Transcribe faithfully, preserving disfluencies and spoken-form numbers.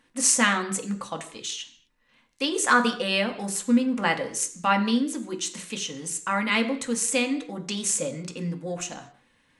The sounds in codfish. These are the air or swimming bladders by means of which the fishes are enabled to ascend or descend in the water.